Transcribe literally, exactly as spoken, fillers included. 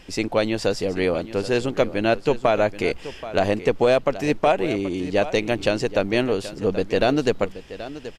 cinco años hacia arriba. Entonces es un campeonato para que la gente pueda participar y ya tengan chance también los, los veteranos de participar.